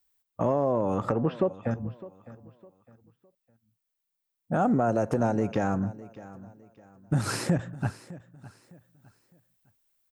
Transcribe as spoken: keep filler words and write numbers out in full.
اه خربوش سطح يعني. يا عم قلقتنا عليك يا عم.